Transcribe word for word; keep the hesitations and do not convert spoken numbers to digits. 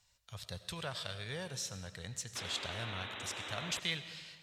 auf der Thuracher Höhe, das ist an der Grenze zur Steiermark, das Gitarrenspiel